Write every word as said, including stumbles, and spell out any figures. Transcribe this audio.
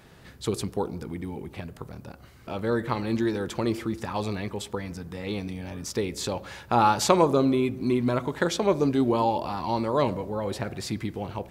So it's important that we do what we can to prevent that. A very common injury, there are twenty-three thousand ankle sprains a day in the United States. So uh, some of them need, need medical care, some of them do well uh, on their own, but we're always happy to see people and help